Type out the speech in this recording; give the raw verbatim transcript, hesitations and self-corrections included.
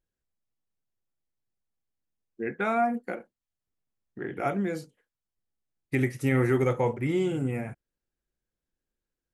Verdade, cara. Verdade mesmo. Aquele que tinha o jogo da cobrinha.